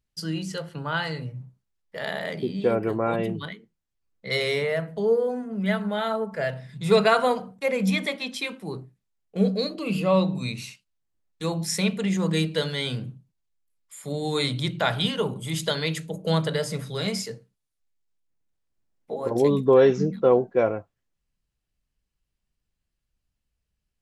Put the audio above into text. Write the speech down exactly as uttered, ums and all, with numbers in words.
Swiss of Mine. Picture of Carica, bom Mine. demais. É, pô, me amarro, cara. Jogava, acredita que, tipo, um, um dos jogos que eu sempre joguei também foi Guitar Hero, justamente por conta dessa influência. Pô, que é Somos Guitar dois Hero. então, cara.